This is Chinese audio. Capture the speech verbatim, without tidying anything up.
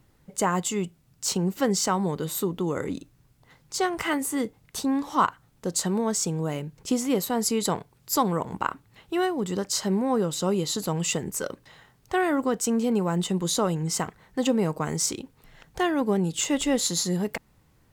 加剧勤奋消磨的速度而已。这样看似听话的沉默行为，其实也算是一种纵容吧，因为我觉得沉默有时候也是种选择。当然如果今天你完全不受影响，那就没有关系，但如果你确确实实会感